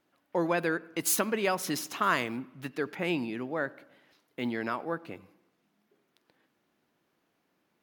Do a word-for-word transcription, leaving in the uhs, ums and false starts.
or whether it's somebody else's time that they're paying you to work and you're not working.